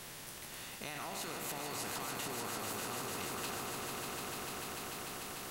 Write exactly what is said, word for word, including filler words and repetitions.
And also it follows the contour of the